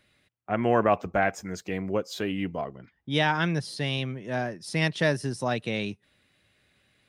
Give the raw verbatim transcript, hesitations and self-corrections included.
I'm more about the bats in this game. What say you, Bogman? Yeah, I'm the same. Uh, Sanchez is like a